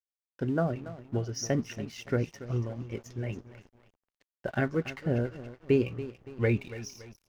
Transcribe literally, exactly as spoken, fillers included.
The line was essentially straight along its length, the average curve being radius.